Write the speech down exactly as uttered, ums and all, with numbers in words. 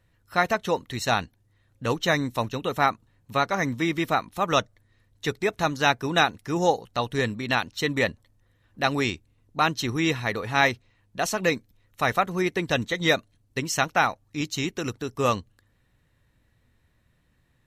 khai thác trộm thủy sản, đấu tranh phòng chống tội phạm và các hành vi vi phạm pháp luật, trực tiếp tham gia cứu nạn, cứu hộ tàu thuyền bị nạn trên biển. Đảng ủy, Ban Chỉ huy Hải đội hai đã xác định phải phát huy tinh thần trách nhiệm, tính sáng tạo, ý chí tự lực tự cường.